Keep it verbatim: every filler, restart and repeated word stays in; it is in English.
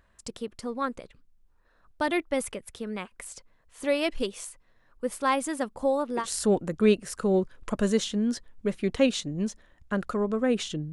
to keep till wanted. Buttered biscuits came next, three apiece, with slices of cold lamb, which what the Greeks call propositions, refutations, and corroboration.